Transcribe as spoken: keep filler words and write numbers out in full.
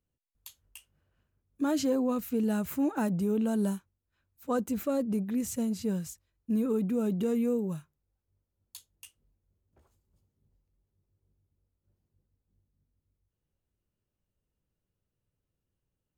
Máṣe wọ fìlà fún Àdìó lọ́la, forty four degrees Celsius ni ojú ọjọ́ yóò wà.